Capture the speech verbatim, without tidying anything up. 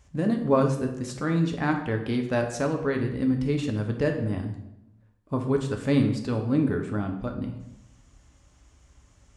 Then it was that the strange actor gave that celebrated imitation of a dead man, of which the fame still lingers round Putney.